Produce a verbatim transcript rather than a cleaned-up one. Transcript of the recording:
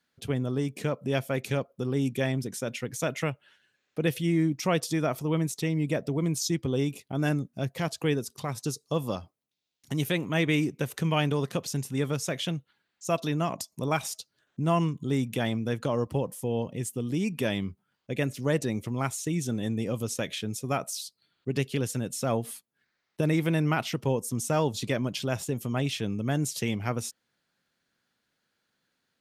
between the League Cup, the F A Cup, the league games, et cetera, et cetera. But if you try to do that for the women's team, you get the Women's Super League and then a category that's classed as other. And you think maybe they've combined all the cups into the other section. Sadly not. The last non-league game they've got a report for is the league game against Reading from last season in the other section. So that's ridiculous in itself. Then even in match reports themselves, you get much less information. The men's team have a